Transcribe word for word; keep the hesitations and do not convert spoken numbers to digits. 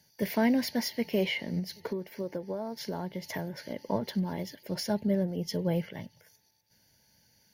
The final specifications called for the world's largest telescope optimized for sub-millimeter wavelengths.